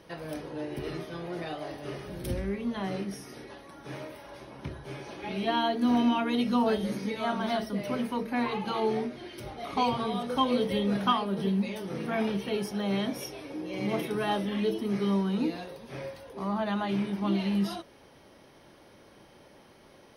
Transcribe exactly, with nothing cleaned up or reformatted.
It's don't work out like that. Very nice. Y'all know I'm already going. I'm gonna have some twenty-four karat gold collagen, collagen, firming face mask, moisturizing, lifting, glowing. Oh, honey, I might use one of these.